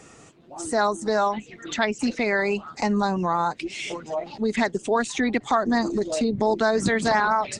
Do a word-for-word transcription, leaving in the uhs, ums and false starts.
Salesville, Tracy Ferry, and Lone Rock. We've had the forestry department with two bulldozers out.